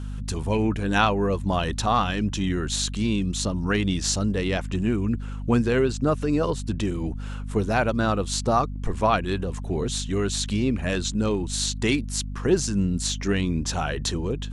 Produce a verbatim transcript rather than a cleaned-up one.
devote an hour of my time to your scheme some rainy Sunday afternoon when there is nothing else to do for that amount of stock, provided, of course, your scheme has no state's prison string tied to it.